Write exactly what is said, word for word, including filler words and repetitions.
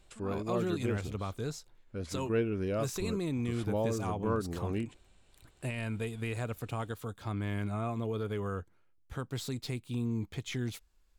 for well, a larger I was really business. interested about this. As so the greater the output, the Sandman knew the that this album was coming, and they, they had a photographer come in. I don't know whether they were purposely taking pictures